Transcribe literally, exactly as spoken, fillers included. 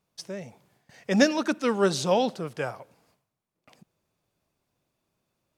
thing. And then look at the result of doubt.